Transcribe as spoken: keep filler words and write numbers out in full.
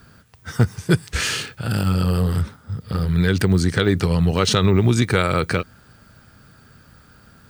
המנהלת המוזיקלית או המורה שלנו למוזיקה